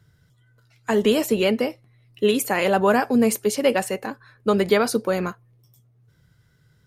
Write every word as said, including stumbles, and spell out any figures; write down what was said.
Al día siguiente, Lisa elabora una especie de gaceta donde lleva su poema.